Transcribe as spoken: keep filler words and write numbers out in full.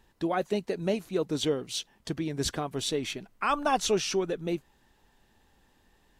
Do I think that Mayfield deserves to be in this conversation? I'm not so sure that Mayfield